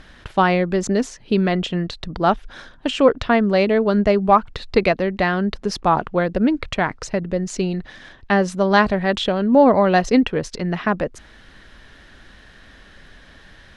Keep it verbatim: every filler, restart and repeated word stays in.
fire business, he mentioned to Bluff a short time later when they walked together down to the spot where the mink tracks had been seen, as the latter had shown more or less interest in the habits